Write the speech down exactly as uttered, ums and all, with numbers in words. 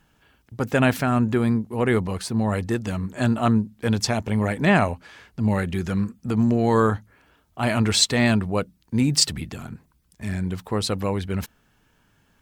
But then I found doing audiobooks, the more I did them, and I'm and it's happening right now, the more I do them, the more I understand what needs to be done. And of course, I've always been a